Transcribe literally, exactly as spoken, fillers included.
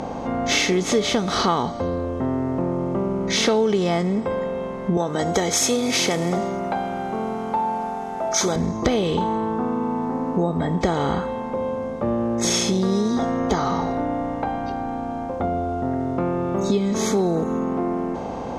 十字圣号，收敛我们的心神，准备我们的祈祷。因父